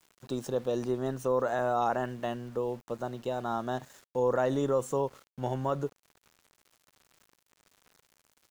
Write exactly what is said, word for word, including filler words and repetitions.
तीसरे पेलजिवियंस और are N टेंडो पता नहीं क्या नाम है, और राइली रोसो, मोहम्मद